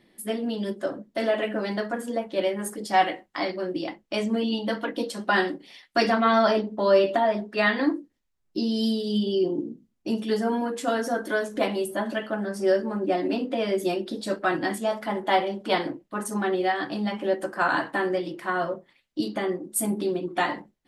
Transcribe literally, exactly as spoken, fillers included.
del minuto. Te lo recomiendo por si la quieres escuchar algún día. Es muy lindo porque Chopin fue llamado el poeta del piano y incluso muchos otros pianistas reconocidos mundialmente decían que Chopin hacía cantar el piano por su manera en la que lo tocaba tan delicado y tan sentimental.